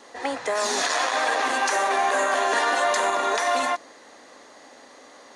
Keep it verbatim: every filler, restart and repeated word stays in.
Me down, me down, let me down, let me